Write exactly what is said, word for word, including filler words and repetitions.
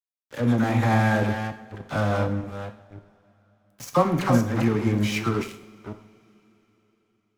and then I had um, some kind of video game shirt